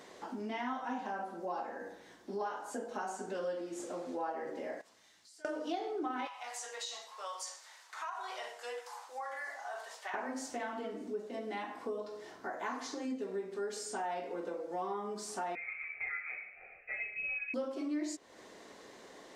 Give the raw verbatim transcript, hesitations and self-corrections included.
Now I have water. Lots of possibilities of water there. So in my exhibition quilts, probably a good quarter of the fabrics found in, within that quilt are actually the reverse side or the wrong side. Look in your